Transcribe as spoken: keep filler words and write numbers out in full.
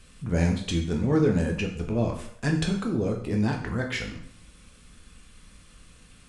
advanced to the northern edge of the bluff and took a look in that direction.